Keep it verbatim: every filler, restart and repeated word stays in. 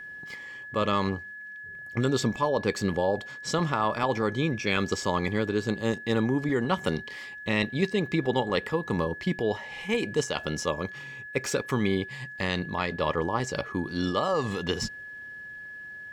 But um, and then there's some politics involved. Somehow Al Jardine jams a song in here that isn't in, in a movie or nothing. And you think people don't like Kokomo. People hate this effing song, except for me and my daughter Liza, who love this